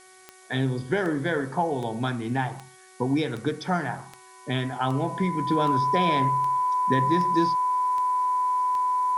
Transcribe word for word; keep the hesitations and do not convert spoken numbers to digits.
And it was very, very cold on Monday night, but we had a good turnout. And I want people to understand that this, this